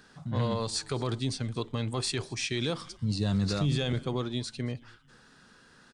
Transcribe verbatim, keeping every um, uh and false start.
mm-hmm. э, с кабардинцами в тот момент во всех ущельях. С князьями, с да. С князьями кабардинскими.